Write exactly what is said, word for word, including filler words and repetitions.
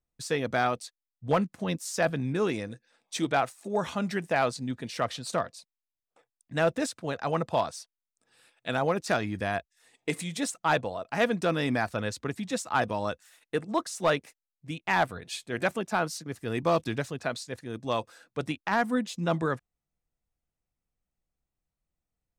say about one point seven million to about four hundred thousand new construction starts. Now, at this point, I want to pause. And I want to tell you that if you just eyeball it, I haven't done any math on this, but if you just eyeball it, it looks like the average, there are definitely times significantly above, there are definitely times significantly below, but the average number of